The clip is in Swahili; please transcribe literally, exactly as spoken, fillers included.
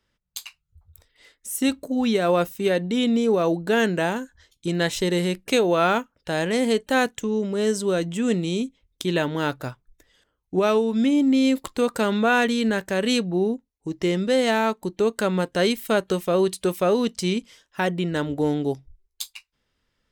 Siku ya wafiadini wa Uganda inasherehekewa tarehe tatu mwezi wa Juni kila mwaka. Waumini kutoka mbali na karibu hutembea kutoka mataifa tofauti tofauti hadi Namgongo.